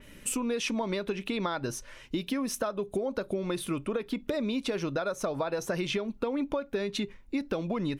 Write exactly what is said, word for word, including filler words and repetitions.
neste momento de queimadas e que o Estado conta com uma estrutura que permite ajudar a salvar essa região tão importante e tão bonita.